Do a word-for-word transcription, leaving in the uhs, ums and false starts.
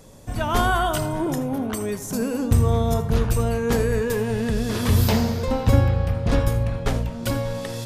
जाऊं इस आग पर।